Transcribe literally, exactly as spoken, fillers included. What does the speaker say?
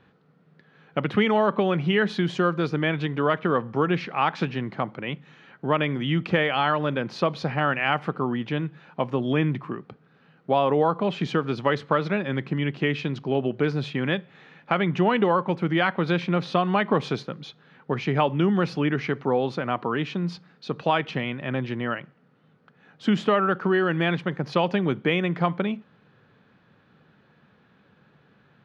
Now, between Oracle and here, Sue served as the managing director of British Oxygen Company, running the U K, Ireland, and Sub-Saharan Africa region of the Lind Group. While at Oracle, she served as vice president in the Communications Global Business Unit, having joined Oracle through the acquisition of Sun Microsystems, where she held numerous leadership roles in operations, supply chain, and engineering. Sue started her career in management consulting with Bain and Company,